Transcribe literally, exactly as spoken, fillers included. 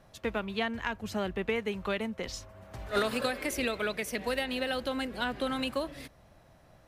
Pepa Millán ha acusado al P P de incoherentes. Lo lógico es que si lo, lo que se puede a nivel autonómico